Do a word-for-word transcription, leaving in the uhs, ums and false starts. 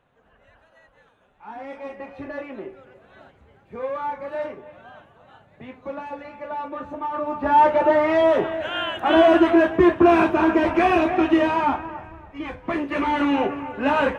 आएंगे डिक्शनरी में जो आ गए पिपला लिखला मुसमारू जा गए अरे जिगरे पिपला ताके गैर तुझे ये पंजमाणू लाल